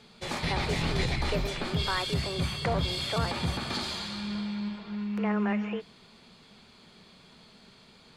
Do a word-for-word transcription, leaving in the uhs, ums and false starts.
Given to me by using the golden sword. No mercy.